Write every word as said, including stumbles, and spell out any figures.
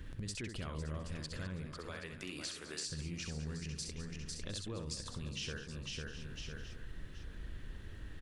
Mister Calderon has kindly provided these for this unusual emergency, as well as a clean shirt and shirt and shirt.